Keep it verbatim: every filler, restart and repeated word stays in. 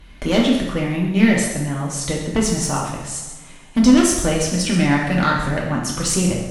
At the edge of the clearing, nearest the mills, stood the business office, and to this place Mister Merrick and Arthur at once proceeded.